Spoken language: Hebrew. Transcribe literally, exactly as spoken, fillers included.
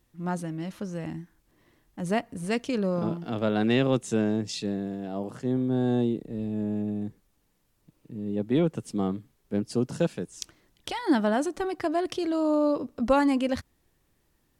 מה זה, מאיפה זה? אז זה, זה כאילו... אבל אני רוצה שהאורחים יביעו את עצמם באמצעות חפץ. כן, אבל אז אתה מקבל כאילו... בוא אני אגיד לך...